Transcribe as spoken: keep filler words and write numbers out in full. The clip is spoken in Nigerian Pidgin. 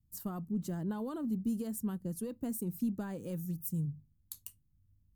for Abuja na one of the biggest market wey person fit buy everything.